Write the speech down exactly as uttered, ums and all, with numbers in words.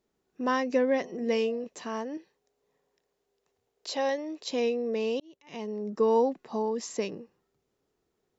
Margaret Leng Tan, Chen Cheng Mei and Goh Poh Seng